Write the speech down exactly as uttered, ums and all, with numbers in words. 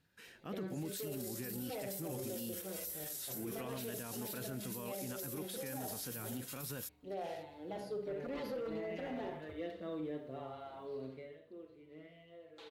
A to pomocí moderních technologií. Svůj plán nedávno prezentoval i na evropském zasedání v Praze.